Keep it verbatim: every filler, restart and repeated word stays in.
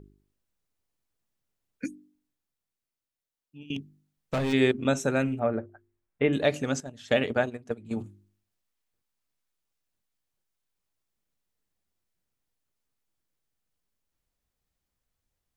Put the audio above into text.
مم. طيب مثلا هقول لك، ايه الاكل مثلا الشرقي بقى اللي انت بتجيبه؟